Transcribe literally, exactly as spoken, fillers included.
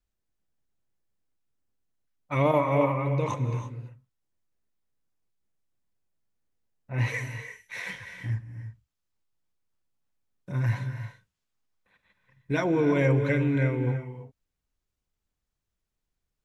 اه اه آه، الضخم ده. لا و- و- وكان